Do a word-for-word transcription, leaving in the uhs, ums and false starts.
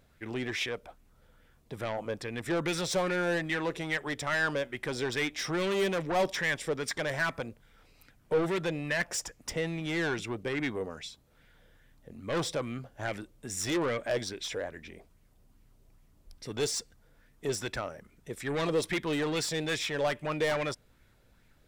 your leadership development. And if you're a business owner and you're looking at retirement, because there's eight trillion dollars of wealth transfer that's going to happen over the next ten years with baby boomers, and most of them have zero exit strategy. So this is the time. If you're one of those people, you're listening to this, you're like, one day I want to